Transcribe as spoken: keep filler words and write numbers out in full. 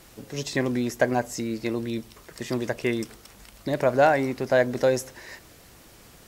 Życie nie lubi stagnacji, nie lubi, jak to się mówi, takiej, nie, prawda? I tutaj jakby to jest